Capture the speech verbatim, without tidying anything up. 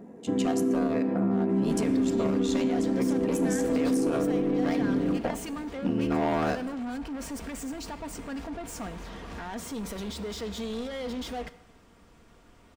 Очень часто э, видим, что Женя не остается ranking no top, но vocês precisam estar participando de competições. Ah, sim, se a gente deixa de ir, a gente vai